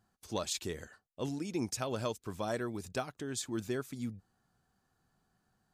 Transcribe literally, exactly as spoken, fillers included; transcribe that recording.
PlushCare, a leading telehealth provider with doctors who are there for you